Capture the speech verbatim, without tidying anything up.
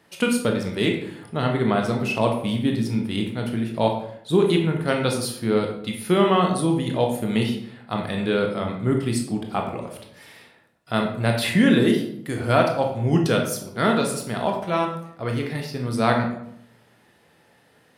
stützt bei diesem Weg. Und dann haben wir gemeinsam geschaut, wie wir diesen Weg natürlich auch so ebnen können, dass es für die Firma sowie auch für mich am Ende ähm, möglichst gut abläuft. Ähm, natürlich gehört auch Mut dazu, ne? Das ist mir auch klar, aber hier kann ich dir nur sagen,